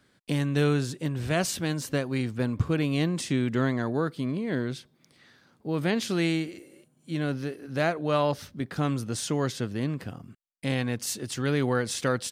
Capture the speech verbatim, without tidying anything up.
And those investments that we've been putting into during our working years, well, eventually, you know, the, that wealth becomes the source of the income. And it's it's really where it starts